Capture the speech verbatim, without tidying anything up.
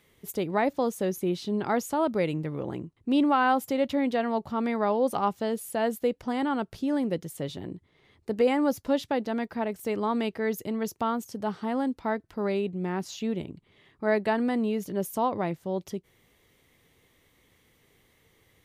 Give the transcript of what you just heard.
The State Rifle Association are celebrating the ruling. Meanwhile, State Attorney General Kwame Raoul's office says they plan on appealing the decision. The ban was pushed by Democratic state lawmakers in response to the Highland Park Parade mass shooting, where a gunman used an assault rifle to